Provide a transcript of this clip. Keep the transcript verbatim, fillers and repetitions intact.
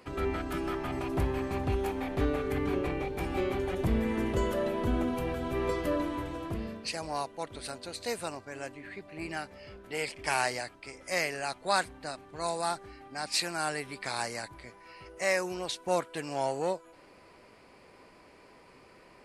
Siamo a Porto Santo Stefano per la disciplina del kayak, è la quarta prova nazionale di kayak, è uno sport nuovo.